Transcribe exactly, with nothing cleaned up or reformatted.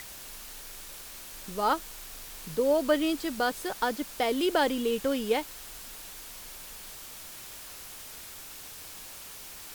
वाह्! दो ब'रें च बस्स अज्ज पैह्ली बारी लेट होई ऐ।